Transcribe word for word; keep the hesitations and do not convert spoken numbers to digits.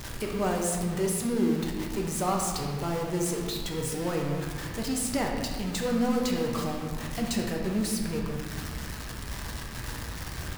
It was in this mood, exhausted by a visit to his lawyer, that he stepped into a military club and took up a newspaper.